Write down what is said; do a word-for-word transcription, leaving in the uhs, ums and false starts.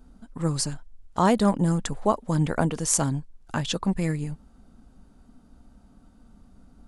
Rosa, I don't know to what wonder under the sun I shall compare you.